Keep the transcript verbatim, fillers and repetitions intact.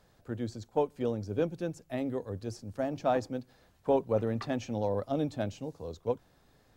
produces, quote, feelings of impotence, anger, or disenfranchisement, quote, whether intentional or unintentional, close quote.